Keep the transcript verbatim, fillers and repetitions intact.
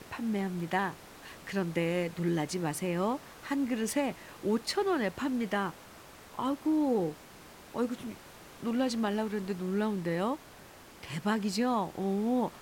판매합니다. 그런데 놀라지 마세요. 한 그릇에 오천 원에 팝니다. 아이고, 아이고 좀 놀라지 말라 그랬는데 놀라운데요. 대박이죠? 오,